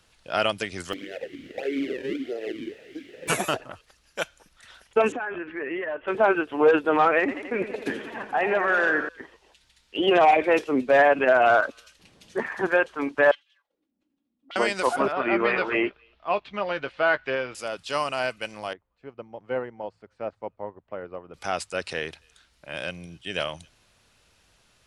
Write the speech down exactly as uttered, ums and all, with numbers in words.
I don't think he's very... Sometimes it's, yeah, sometimes it's wisdom. I mean, I never, you know, I've had some bad, uh, I've had some bad I mean, the, I mean the, ultimately the fact is that Joe and I have been like two of the mo very most successful poker players over the past decade. And, you know,